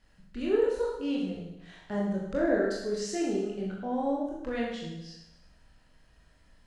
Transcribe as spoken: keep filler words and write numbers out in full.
beautiful evening, and the birds were singing in all the branches.